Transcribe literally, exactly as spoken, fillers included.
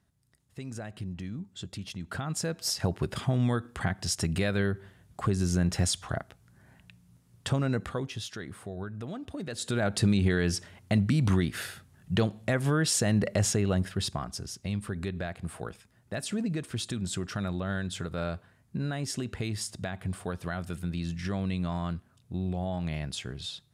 Things I can do, so teach new concepts, help with homework, practice together, quizzes and test prep. Tone and approach is straightforward. The one point that stood out to me here is, and be brief. Don't ever send essay length responses. Aim for good back and forth. That's really good for students who are trying to learn sort of a nicely paced back and forth rather than these droning on long answers.